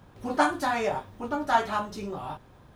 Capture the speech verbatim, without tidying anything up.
คุณตั้งใจอ่ะคุณตั้งใจทำจริงเหรอ